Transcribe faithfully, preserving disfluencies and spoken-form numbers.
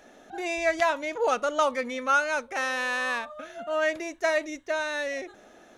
ดีอยากมีผัวตลกอย่างนี้มากอะแกโอ้ยดีใจดีใจ